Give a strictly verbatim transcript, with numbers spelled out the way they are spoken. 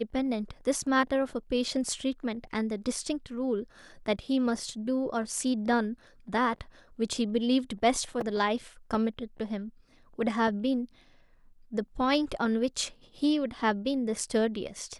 dependent, this matter of a patient's treatment and the distinct rule that he must do or see done that which he believed best for the life committed to him, would have been the point on which he would have been the sturdiest.